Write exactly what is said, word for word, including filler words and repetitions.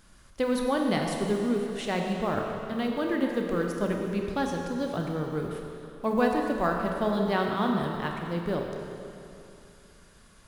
There was one nest with a roof of shaggy bark, and I wondered if the birds thought it would be pleasant to live under a roof, or whether the bark had fallen down on them after they built.